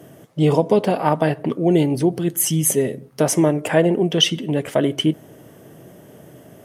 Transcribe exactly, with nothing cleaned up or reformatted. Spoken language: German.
Die Roboter arbeiten ohnehin so präzise, dass man keinen Unterschied in der Qualität